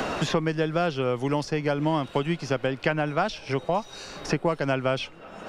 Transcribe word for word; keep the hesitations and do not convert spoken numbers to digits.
Le sommet d'élevage, vous lancez également un produit qui s'appelle Canal Vache, je crois. C'est quoi Canal Vache ?